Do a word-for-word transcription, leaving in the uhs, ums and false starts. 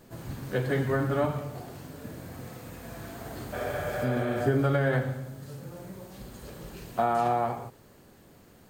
Este encuentro, eh, diciéndole a